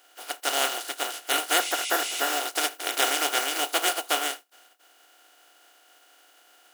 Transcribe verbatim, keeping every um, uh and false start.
أخدت أنا الموسيقى مش حلو فيفتح شاشة زي ما قلت لك جميل وجميل وطبيعي وطبيعي.